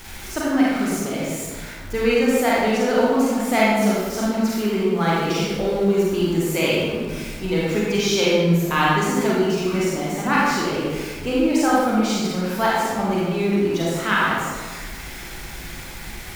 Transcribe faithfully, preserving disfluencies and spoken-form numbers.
something like Christmas, there is a set, there's a, almost a sense of something's feeling like it should always be the same. You know, traditions, and this is how we do Christmas. And actually, giving yourself permission to reflect upon the year that you just had,